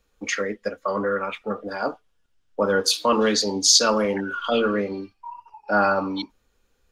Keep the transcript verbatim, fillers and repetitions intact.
trait that a founder and entrepreneur can have, whether it's fundraising, selling, hiring, um,